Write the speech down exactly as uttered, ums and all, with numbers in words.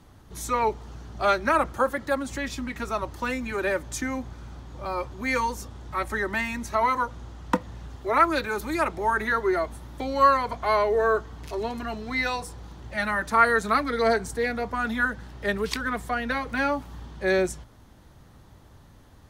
So uh, not a perfect demonstration, because on a plane you would have two uh, wheels uh, for your mains. However, what I'm going to do is, we got a board here. We got four of our aluminum wheels and our tires, and I'm going to go ahead and stand up on here, and what you're going to find out now is